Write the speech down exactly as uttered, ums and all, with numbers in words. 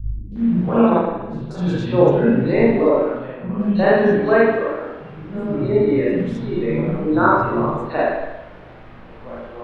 children, name learners, tended laborer, the Indians receiving Nazi on his head.